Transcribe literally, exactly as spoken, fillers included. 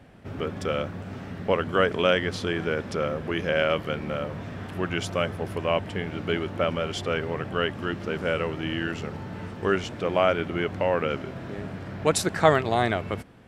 But uh, what a great legacy that uh, we have, and uh, we're just thankful for the opportunity to be with Palmetto State. What a great group they've had over the years, and we're just delighted to be a part of it. What's the current lineup of